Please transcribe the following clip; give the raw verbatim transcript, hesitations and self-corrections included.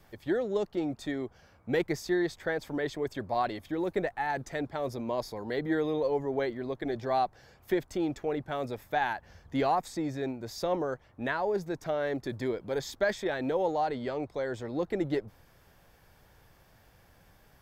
If you're looking to make a serious transformation with your body, if you're looking to add ten pounds of muscle, or maybe you're a little overweight, you're looking to drop fifteen, twenty pounds of fat, the off season, the summer, now is the time to do it. But especially, I know a lot of young players are looking to get